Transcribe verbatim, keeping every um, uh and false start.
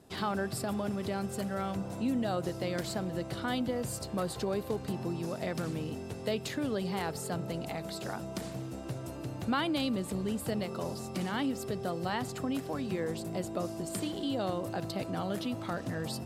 encountered someone with Down syndrome, you know that they are some of the kindest, most joyful people you will ever meet. They truly have something extra. My name is Lisa Nichols, and I have spent the last twenty-four years as both the C E O of Technology Partners